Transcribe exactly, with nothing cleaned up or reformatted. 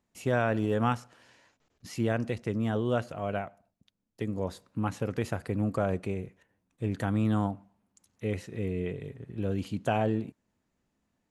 y demás. Si antes tenía dudas, ahora tengo más certezas que nunca de que el camino es eh, lo digital